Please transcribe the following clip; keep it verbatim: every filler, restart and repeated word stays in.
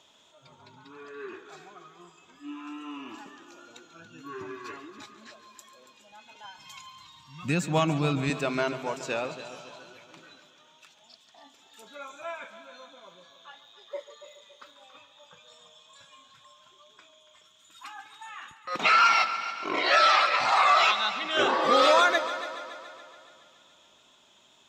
This one will be the man for sale.